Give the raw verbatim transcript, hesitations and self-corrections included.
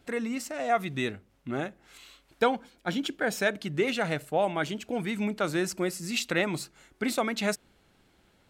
treliça é a videira, né? Então, a gente percebe que desde a reforma, a gente convive muitas vezes com esses extremos, principalmente